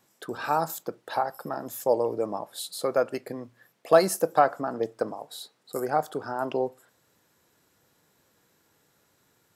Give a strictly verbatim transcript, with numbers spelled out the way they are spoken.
to have the Pac-Man follow the mouse, so that we can place the Pac-Man with the mouse. So we have to handle